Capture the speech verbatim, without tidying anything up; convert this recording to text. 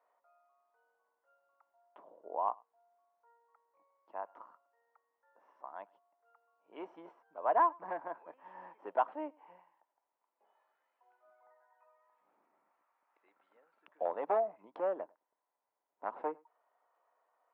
trois, quatre, cinq et six. Bah voilà, c'est parfait. On est bon, nickel. Parfait.